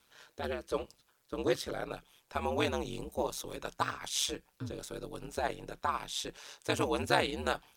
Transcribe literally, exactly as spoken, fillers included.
但是总总归起来呢，他们未能赢过所谓的大势，这个所谓的文在寅的大势。再说文在寅呢，